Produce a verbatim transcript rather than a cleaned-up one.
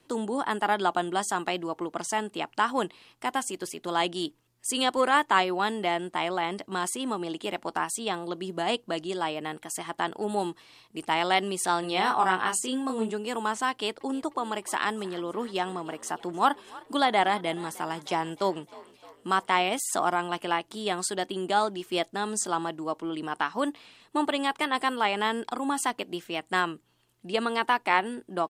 tumbuh antara delapan belas sampai dua puluh persen tiap tahun, kata situs itu lagi. Singapura, Taiwan, dan Thailand masih memiliki reputasi yang lebih baik bagi layanan kesehatan umum. Di Thailand misalnya, orang asing mengunjungi rumah sakit untuk pemeriksaan menyeluruh yang memeriksa tumor, gula darah, dan masalah jantung. Matthias, seorang laki-laki yang sudah tinggal di Vietnam selama dua puluh lima tahun, memperingatkan akan layanan rumah sakit di Vietnam. Dia mengatakan, dokter